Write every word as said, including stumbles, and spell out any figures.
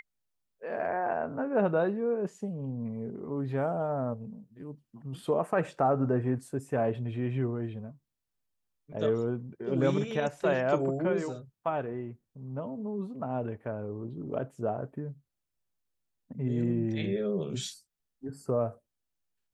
É, na verdade, eu, assim, eu já eu sou afastado das redes sociais nos dias de hoje, né? Aí Então, eu, eu lembro que essa Twitter tu época eu usa? parei. Não, não uso nada, cara. Eu uso o WhatsApp Meu e, e, Deus. e só.